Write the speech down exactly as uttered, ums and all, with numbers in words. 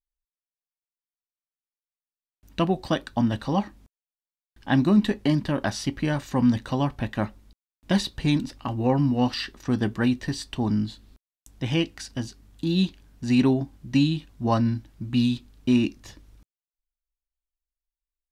Double click on the colour. I'm going to enter a sepia from the colour picker. This paints a warm wash through the brightest tones. The hex is E zero D one B eight.